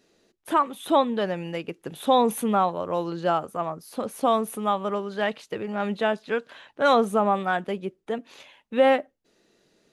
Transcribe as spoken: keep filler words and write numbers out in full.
Tam son döneminde gittim. Son sınavlar olacağı zaman. So- son sınavlar olacak işte bilmem cart curt. Ben o zamanlarda gittim. Ve